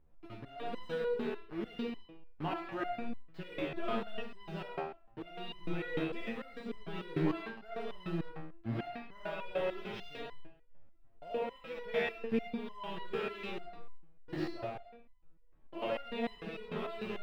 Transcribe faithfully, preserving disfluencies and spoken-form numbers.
My friend, say don't we make a difference between one revolution. All you get people on the